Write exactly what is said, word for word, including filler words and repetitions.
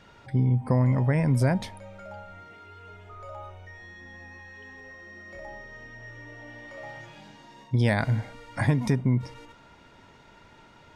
be going away in that. Yeah, I didn't